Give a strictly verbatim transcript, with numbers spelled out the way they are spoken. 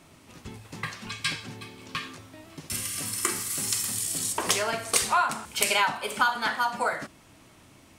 I feel like, oh, check it out. It's popping that popcorn.